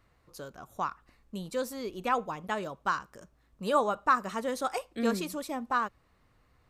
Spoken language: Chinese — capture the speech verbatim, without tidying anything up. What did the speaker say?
者的话，你就是一定要玩到有 bug， 你有玩 bug 他就会说哎、欸，游戏出现 bug、嗯、